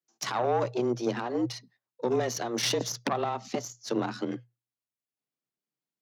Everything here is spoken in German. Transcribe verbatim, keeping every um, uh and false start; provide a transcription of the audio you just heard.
Tau in die Hand, um es am Schiffspoller festzumachen.